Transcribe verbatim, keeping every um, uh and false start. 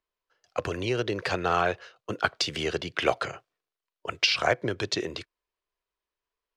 Abonniere den Kanal und aktiviere die Glocke. Und schreib mir bitte in die